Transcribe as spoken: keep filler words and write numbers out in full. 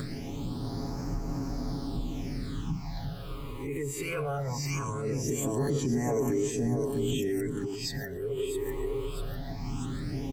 You can see him on the navigation.